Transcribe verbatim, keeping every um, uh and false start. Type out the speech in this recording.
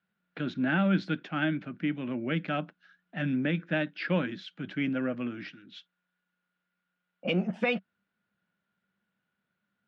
because now is the time for people to wake up and make that choice between the revolutions. And thank